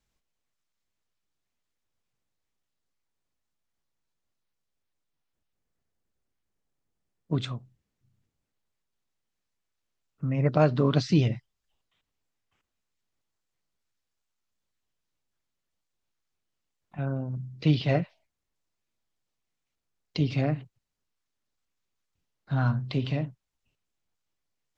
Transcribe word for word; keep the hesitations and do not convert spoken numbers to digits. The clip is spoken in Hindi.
पूछो। मेरे पास दो रस्सी है। अ, ठीक है। ठीक है। हाँ ठीक है।